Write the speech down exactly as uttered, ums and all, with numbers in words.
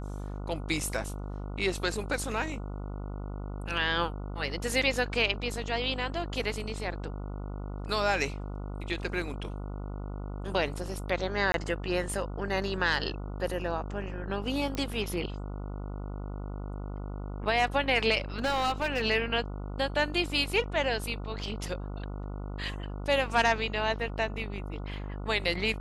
con pistas. Y después un personaje. Ah, bueno, entonces empiezo que empiezo yo adivinando o quieres iniciar tú. No, dale. Y yo te pregunto. Bueno, entonces espéreme a ver, yo pienso un animal, pero le voy a poner uno bien difícil. Voy a ponerle, no voy a ponerle uno no tan difícil, pero sí poquito. Pero para mí no va a ser tan difícil. Bueno, listo.